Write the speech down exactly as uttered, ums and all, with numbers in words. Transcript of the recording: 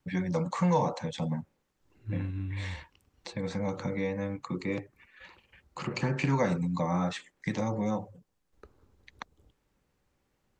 위협이 너무 큰 것 같아요, 저는. 네. 음, 제가 생각하기에는 그게 그렇게 할 필요가 있는가 싶기도 하고요.